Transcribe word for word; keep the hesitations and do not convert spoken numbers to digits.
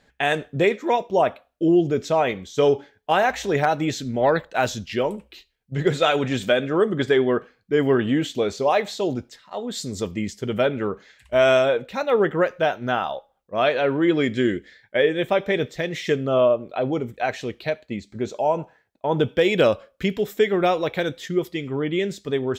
and they drop like all the time. So I actually had these marked as junk because I would just vendor them because they were they were useless. So I've sold thousands of these to the vendor. Uh, kind of regret that now, right? I really do. And if I paid attention, um, I would have actually kept these because on on the beta, people figured out like kind of two of the ingredients, but they were